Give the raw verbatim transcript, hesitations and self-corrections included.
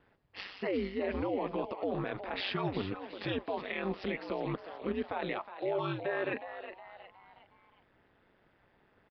säger något om en person. Typ om ens liksom ungefärliga ålder,